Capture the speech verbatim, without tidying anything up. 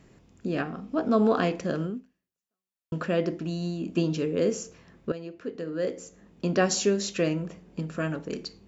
ya what normal item incredibly dangerous when you put the words industrial strength in front of it